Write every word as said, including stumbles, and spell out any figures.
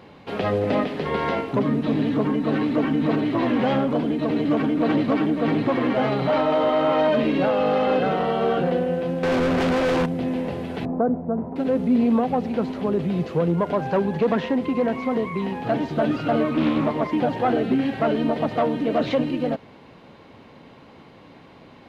Salbi maqas gigas twalabi twali maqas Daud ge bashen ki gena twalabi Salbi salbi maqas gigas twalabi twali maqas Daud ge bashen ki gena